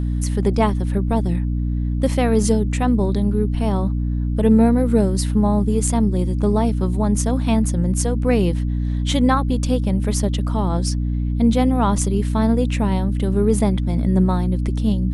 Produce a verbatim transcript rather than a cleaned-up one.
for the death of her brother. The fair Isolde trembled and grew pale, but a murmur rose from all the assembly that the life of one so handsome and so brave should not be taken for such a cause, and generosity finally triumphed over resentment in the mind of the king.